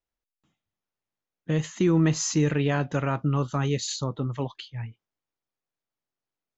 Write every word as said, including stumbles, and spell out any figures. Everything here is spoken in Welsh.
Beth yw mesuriad yr adnoddau isod yn flociau?